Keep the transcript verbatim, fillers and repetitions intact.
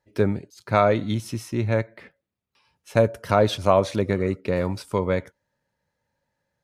dem Sky I C C Hack. Es hat keine Saalschlägerei gegeben, um es vorweg.